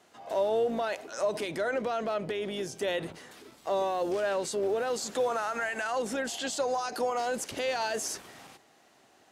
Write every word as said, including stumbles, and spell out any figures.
Oh my, okay, Gardner Bonbon Baby is dead. Uh, what else? What else is going on right now? There's just a lot going on. It's chaos.